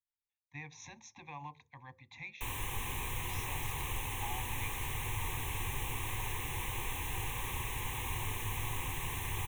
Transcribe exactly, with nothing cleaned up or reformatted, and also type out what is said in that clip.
They have since developed a reputation for being obsessed with all things.